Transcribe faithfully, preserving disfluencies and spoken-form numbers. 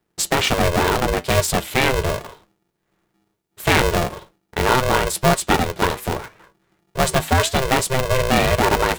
especially now in the case of FanDuel. FanDuel, an online sports betting platform, was the first investment we made out of my